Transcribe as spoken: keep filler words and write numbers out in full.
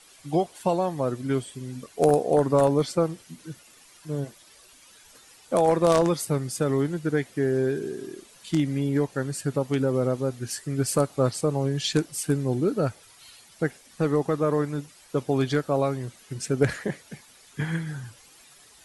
G O G falan var biliyorsun. O orada alırsan evet. Ya orada alırsan misal oyunu direkt e, kimi yok hani setup'ıyla beraber diskinde saklarsan oyun şe- senin oluyor da. Bak, tabii o kadar oyunu depolayacak alan yok kimsede.